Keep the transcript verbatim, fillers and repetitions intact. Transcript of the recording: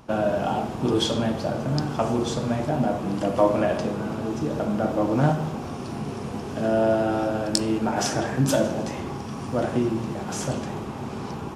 guru semai misalkan kalau guru semai kan nggak tahu kena ada jadi akan mendapat guna di maaskar hentsa tadi warahi asal